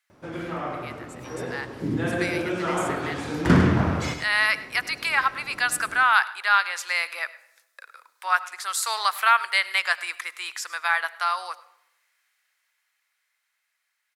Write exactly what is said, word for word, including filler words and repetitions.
Vad heter det inte sådär. Så blir jag jätteledsen. Men, eh, jag tycker jag har blivit ganska bra i dagens läge på att liksom sålla fram den negativ kritik som är värd att ta åt